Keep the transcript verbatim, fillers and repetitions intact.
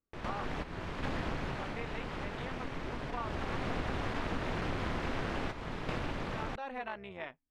ਸਾਡੇ ਲਈ ਇੰਨੀਆਂ ਮਜ਼ਬੂਤ ਭਾਵਨਾਵਾਂ ਸ਼ਾਨਦਾਰ ਹੈਰਾਨੀ ਹੈ।